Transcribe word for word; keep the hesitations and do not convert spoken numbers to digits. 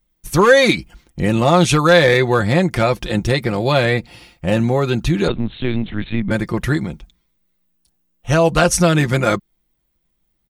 Three in lingerie were handcuffed and taken away, and more than two dozen students received medical treatment. Hell, that's not even a